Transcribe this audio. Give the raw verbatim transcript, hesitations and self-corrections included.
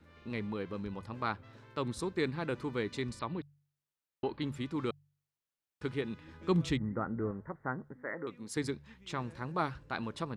ngày mười và mười một tháng ba. Tổng số tiền hai đợt thu về trên sáu mươi bộ kinh phí thu được. Thực hiện công trình đoạn đường thắp sáng sẽ được xây dựng trong tháng ba tại một trăm phần trăm